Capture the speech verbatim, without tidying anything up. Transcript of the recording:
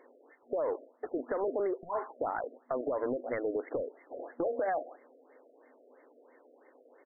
So, can someone from the outside of government handle this case? Let's ask